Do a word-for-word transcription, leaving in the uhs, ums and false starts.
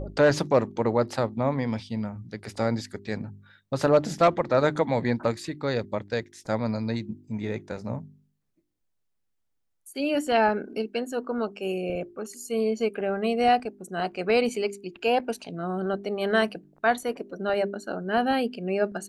Todo eso por, por WhatsApp, ¿no? Me imagino, de que estaban discutiendo. O sea, el vato se estaba portando como bien tóxico y aparte de que te estaba mandando in- indirectas, ¿no? Sí, o sea, él pensó como que pues sí, se creó una idea que pues nada que ver y sí le expliqué pues que no, no tenía nada que preocuparse, que pues no había pasado nada y que no iba a pasar